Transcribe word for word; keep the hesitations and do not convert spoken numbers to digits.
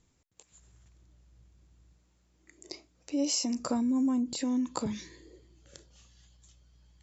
песенка мамонтенка